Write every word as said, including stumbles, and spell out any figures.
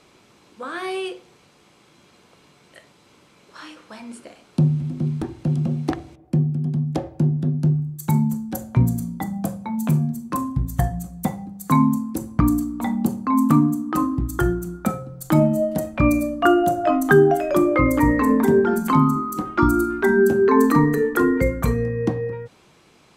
Why, why Wednesday?